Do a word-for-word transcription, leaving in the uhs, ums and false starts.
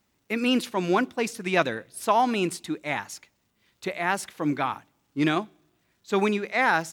It means from one place to the other. Saul means to ask, to ask from God, you know? So when you ask,